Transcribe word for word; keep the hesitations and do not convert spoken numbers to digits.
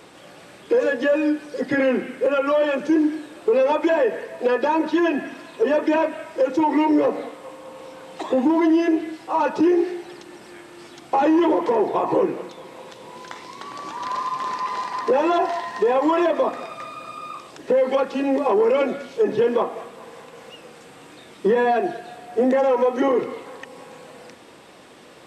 ila jël kirin ila loyal tin wala rabay na dankin yabya eto rumyo ugumin atin ayo ko akol yala de awore ba te gotin aworon en jemba yan ingara mablur